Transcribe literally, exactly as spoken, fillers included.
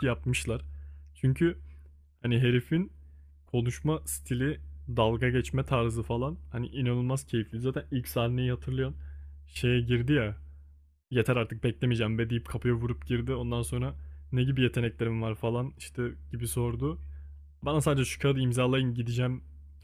yapmışlar. Çünkü hani herifin konuşma stili, dalga geçme tarzı falan hani inanılmaz keyifli. Zaten ilk sahneyi hatırlıyorsun. Şeye girdi ya. Yeter artık beklemeyeceğim be deyip kapıya vurup girdi. Ondan sonra ne gibi yeteneklerim var falan işte gibi sordu. Bana sadece şu kağıdı imzalayın gideceğim